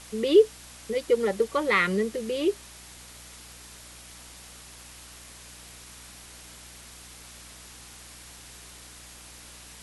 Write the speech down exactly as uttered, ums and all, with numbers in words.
Biết, nói chung là tôi có làm nên tôi biết.